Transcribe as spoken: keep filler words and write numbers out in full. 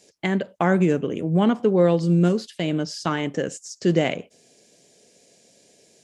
and arguably one of the world's most famous scientists today.